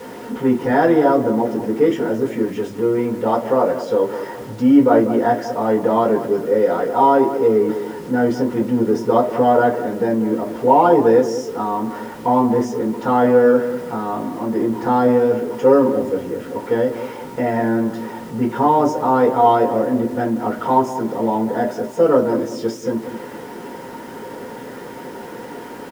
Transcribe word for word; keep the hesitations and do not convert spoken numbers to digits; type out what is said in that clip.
we carry out the multiplication as if you're just doing dot product. So d by dxi dotted with a I I, a. Now you simply do this dot product, and then you apply this um, on this entire um, on the entire term over here. Okay, and because I I are independent, are constant along x, et cetera, then it's just simple.